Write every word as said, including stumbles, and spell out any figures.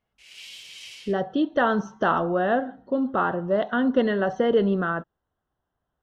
La Titans Tower comparve anche nella serie animata